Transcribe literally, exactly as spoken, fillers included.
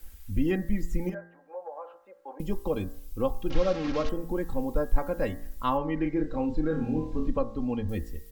বিএনপির সিনিয়র যুগ্ম মহাসচিব অভিযোগ করেন, রক্তঝরা নির্বাচন করে ক্ষমতায় থাকাটাই আওয়ামী লীগের কাউন্সিলের মূল প্রতিপাদ্য মনে হয়েছে।